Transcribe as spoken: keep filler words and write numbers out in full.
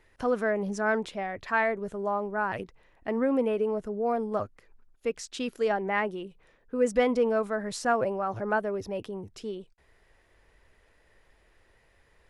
Tulliver in his armchair, tired with a long ride, and ruminating with a worn look, fixed chiefly on Maggie, who was bending over her sewing while her mother was making tea.